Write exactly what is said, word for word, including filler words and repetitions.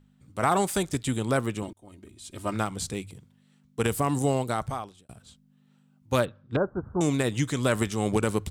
But I don't think that you can leverage on Coinbase, if I'm not mistaken. But if I'm wrong, I apologize. But let's assume that you can leverage on whatever